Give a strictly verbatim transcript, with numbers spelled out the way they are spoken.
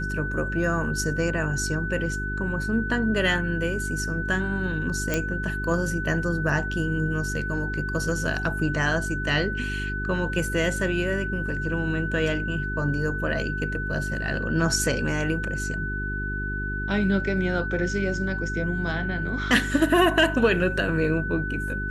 nuestro propio set de grabación, pero es como son tan grandes y son tan, no sé, hay tantas cosas y tantos backings, no sé, como que cosas a- afiladas y tal, como que te da esa vibra de que en cualquier momento hay alguien escondido por ahí que te pueda hacer algo. No sé, me da la impresión. Ay, no, qué miedo, pero eso ya es una cuestión humana, ¿no? Bueno, también un poquito.